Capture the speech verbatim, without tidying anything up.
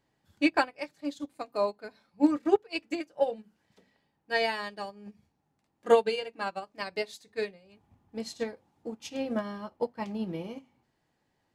Hier kan ik echt geen soep van koken. Hoe roep ik dit om? Nou ja, en dan probeer ik maar wat naar best te kunnen. mister Uchema Okanime.